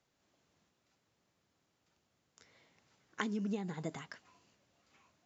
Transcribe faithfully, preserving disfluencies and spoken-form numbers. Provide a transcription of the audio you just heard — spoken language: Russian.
а не мне надо так